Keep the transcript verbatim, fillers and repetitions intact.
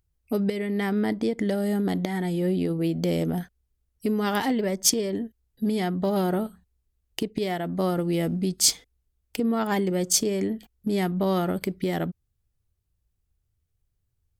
Obedo nam madit loyo ma dano aye oyubo i deba. I mwaka alip acel mia aboro ki pyeraboro wiye abic ki mwaka alip acel mia aboro ki pyera